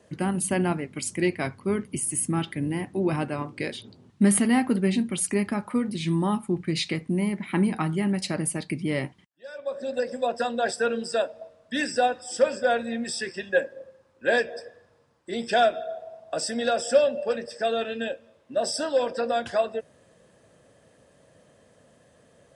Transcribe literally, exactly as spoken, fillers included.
Dan ser navê pirsgirêka Kurd îstîsmarkirine û wiha dewam kir. Meseleya ku dibêjin pirsgirêka Kurd ji maf û pêşketinê bi hemî aliyan me çareser kiriye. Diyarbakır'daki vatandaşlarımıza bizzat söz verdiğimiz şekilde red, inkar, asimilasyon politikalarını nasıl ortadan kaldır